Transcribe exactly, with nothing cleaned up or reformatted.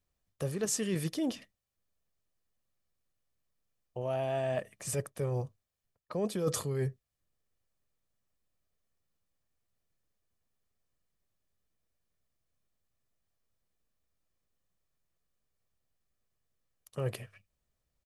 T'as vu la série Viking? Ouais, exactement. Comment tu l'as trouvé? Ok.